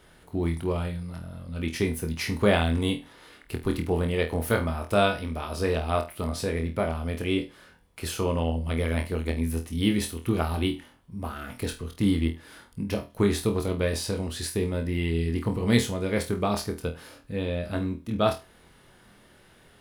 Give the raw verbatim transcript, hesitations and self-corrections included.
cui tu hai una, una licenza di cinque anni che poi ti può venire confermata in base a tutta una serie di parametri che sono magari anche organizzativi, strutturali, ma anche sportivi. Già questo potrebbe essere un sistema di, di compromesso, ma del resto il basket, eh, il basket